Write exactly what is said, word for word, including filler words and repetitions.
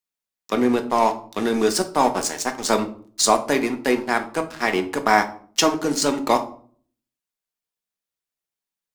Có nơi mưa to, có nơi mưa rất to và rải rác có dông. Gió Tây đến Tây Nam cấp hai đến cấp ba. Trong cơn dông có